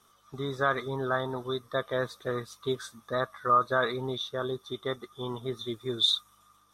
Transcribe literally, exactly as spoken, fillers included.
These are in line with the characteristics that Roger initially cited in his reviews.